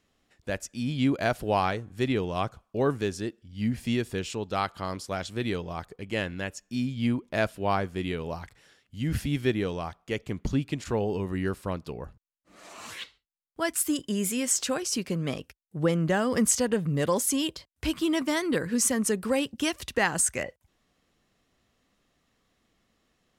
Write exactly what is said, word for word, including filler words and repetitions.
That's E U F Y Video Lock, or visit eufyofficial.com slash Video Lock. Again, that's E U F Y Video Lock. Eufy Video Lock. Get complete control over your front door. What's the easiest choice you can make? Window instead of middle seat? Picking a vendor who sends a great gift basket?